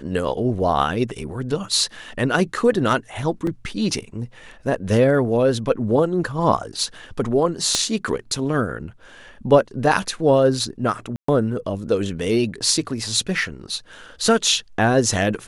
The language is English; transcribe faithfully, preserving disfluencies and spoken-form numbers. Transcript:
know why they were thus, and I could not help repeating that there was but one cause, but one secret to learn. But that was not one of those vague, sickly suspicions, such as had